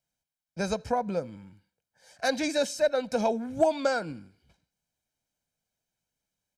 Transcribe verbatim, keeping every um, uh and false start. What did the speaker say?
There's a problem. And Jesus said unto her, woman,